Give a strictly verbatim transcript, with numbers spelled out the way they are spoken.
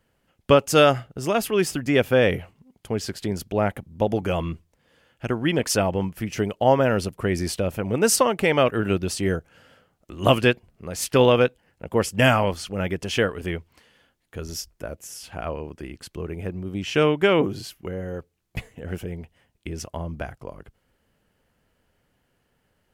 But uh, his last release through D F A, twenty sixteen's Black Bubblegum, had a remix album featuring all manners of crazy stuff. And when this song came out earlier this year, I loved it, and I still love it. And of course, now is when I get to share it with you, because that's how the Exploding Head Movie Show goes, where everything is on backlog.